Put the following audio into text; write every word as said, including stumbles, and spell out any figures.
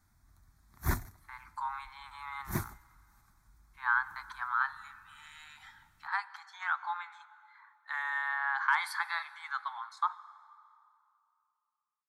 الكوميدي دي منه. في عندك يا معلم ايه، في حاجات كتيرة كوميدي. آه عايز حاجة جديدة طبعا، صح؟